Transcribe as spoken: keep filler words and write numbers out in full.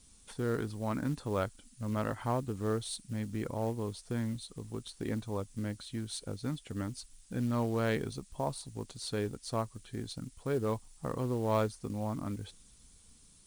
If there is one intellect, no matter how diverse may be all those things of which the intellect makes use as instruments, in no way is it possible to say that Socrates and Plato are otherwise than one understanding.